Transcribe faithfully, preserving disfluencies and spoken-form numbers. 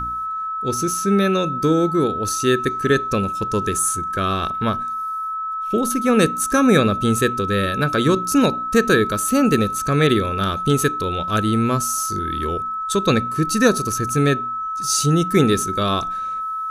おすすめの道具を教えてくれとのことですが、まあ、宝石をね、掴むようなピンセットで、なんかよっつの手というか線でね、掴めるようなピンセットもありますよ。ちょっとね、口ではちょっと説明しにくいんですが、